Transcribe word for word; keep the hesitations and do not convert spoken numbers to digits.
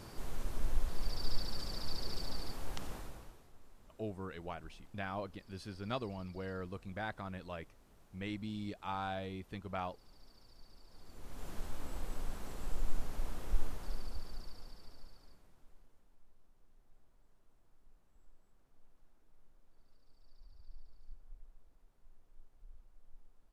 over a wide receiver. Now, again, this is another one where looking back on it, like maybe I think about